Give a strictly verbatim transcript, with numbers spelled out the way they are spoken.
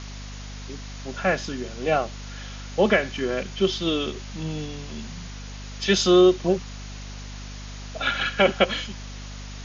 不太是原谅。我感觉就是，嗯，其实不。